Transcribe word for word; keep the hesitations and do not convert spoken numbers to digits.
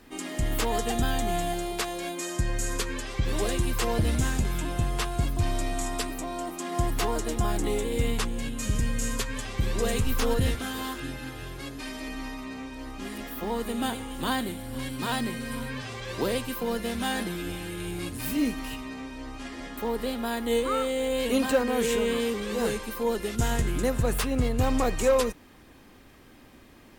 For the money, we're working for the money, for the money, we're working for the money, for the money, money, money, working for the money, Zeke. For the money, international, money, yeah. Working for the money. Never seen it, I'm a girl.